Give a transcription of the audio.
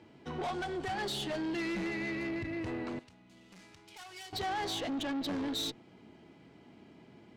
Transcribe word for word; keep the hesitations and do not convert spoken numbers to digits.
我们的旋律跳跃着旋转着